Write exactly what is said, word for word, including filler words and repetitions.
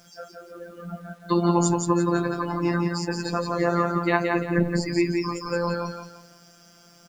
Todos los usos de la economía se desarrollaron ya en el científico.